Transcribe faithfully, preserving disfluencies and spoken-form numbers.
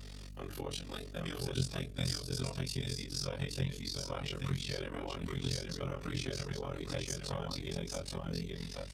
Unfortunately, that means I just take this as an opportunity to say, hey, thank you so much. I appreciate everyone. Appreciate everyone. Appreciate everyone who takes the time to get in touch with me.